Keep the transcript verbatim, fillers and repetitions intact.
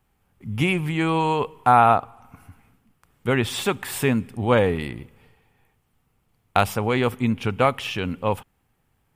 give you a very succinct way, as a way of introduction of